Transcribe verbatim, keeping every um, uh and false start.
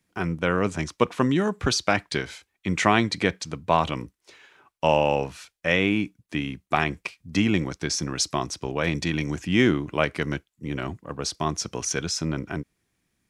and there are other things. But from your perspective, in trying to get to the bottom of A, the bank dealing with this in a responsible way and dealing with you like a, you know, a responsible citizen and, and